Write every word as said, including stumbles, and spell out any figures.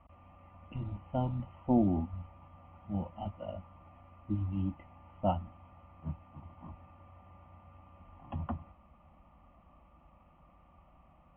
In some form or other, we need fun.